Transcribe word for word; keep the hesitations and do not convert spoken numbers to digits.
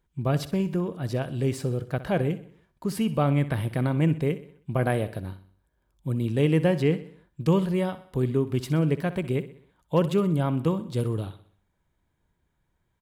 ᱵᱟᱡᱯᱮᱭᱤ ᱫᱚ ᱟᱡᱟᱜ ᱞᱟᱹᱭ ᱥᱚᱫᱚᱨ ᱠᱟᱛᱷᱟ ᱨᱮ ᱠᱩᱥᱤ ᱵᱟᱝ ᱮ ᱛᱟᱦᱮᱸ ᱠᱟᱱᱟ ᱢᱮᱱᱛᱮ ᱵᱟᱰᱟᱭ ᱟᱠᱟᱱᱟ ᱾ ᱩᱱᱤᱭ ᱞᱟᱹᱭ ᱞᱮᱫᱟ ᱡᱮ ᱫᱚᱞ ᱨᱮᱭᱟᱜ ᱯᱳᱭᱞᱳ ᱵᱤᱪᱷᱱᱟᱹᱣ ᱞᱮᱠᱟᱛᱮᱜᱮ ᱚᱨᱡᱚ ᱧᱟᱢ ᱫᱚ ᱡᱟᱹᱨᱩᱲᱟ ᱾